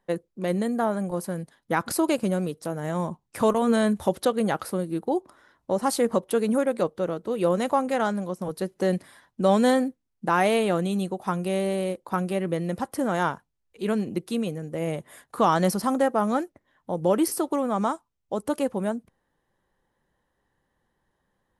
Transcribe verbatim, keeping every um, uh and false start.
맺는다는 것은 약속의 개념이 있잖아요. 결혼은 법적인 약속이고, 어, 사실 법적인 효력이 없더라도 연애 관계라는 것은 어쨌든 너는 나의 연인이고 관계, 관계를 맺는 파트너야. 이런 느낌이 있는데 그 안에서 상대방은 어, 머릿속으로나마 어떻게 보면